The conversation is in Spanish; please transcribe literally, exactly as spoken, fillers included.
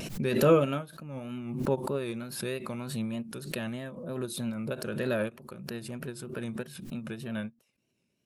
De todo, ¿no? Es como un poco de, no sé, de conocimientos que han ido evolucionando a través de la época. Entonces siempre es súper impers- impresionante.